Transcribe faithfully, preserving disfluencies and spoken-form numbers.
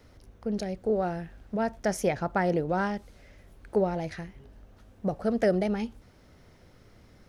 คุณจอยกลัวว่าจะเสียเขาไปหรือว่ากลัวอะไรคะบอกเพิ่มเติมได้ไหม